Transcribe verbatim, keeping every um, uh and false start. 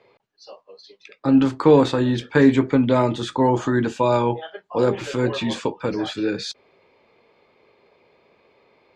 And of course I use page up and down to scroll through the file, although I prefer to use foot pedals for this.